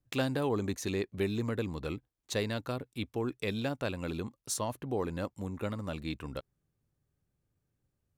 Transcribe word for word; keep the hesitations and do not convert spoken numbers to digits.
Atlanta ഒളിമ്പിക്സിലെ വെള്ളി medal മുതൽ, ചൈനക്കാർ ഇപ്പോൾ എല്ലാ തലങ്ങളിലും സോഫ്റ്റ്ബോളിന് മുൻഗണന നൽകിയിട്ടുണ്ട്.